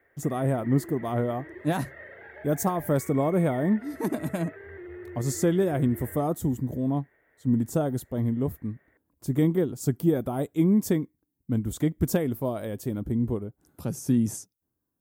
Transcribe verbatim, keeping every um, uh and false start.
til dig her. Nu skal du bare høre. Ja. Jeg tager faste Lotte her, ikke? Og så sælger jeg hende for fyrre tusind kroner, så militæret kan springe hende i luften. Til gengæld, så giver jeg dig ingenting, men du skal ikke betale for, at jeg tjener penge på det. Præcis.